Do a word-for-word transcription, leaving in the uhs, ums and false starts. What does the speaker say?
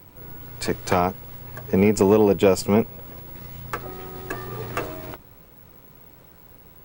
Tick-tock. It needs a little adjustment.